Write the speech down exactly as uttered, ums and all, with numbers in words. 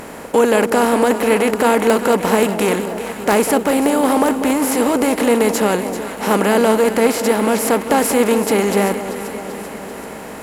ओ लड़का हमर credit card लऽ कऽ भागि गेल। ताहिसँ पहिने ओ हमर पिन सेहो देख लेने छल। हमरा लगैत अछि जे हमर सबटा सेविंग चलि जायत।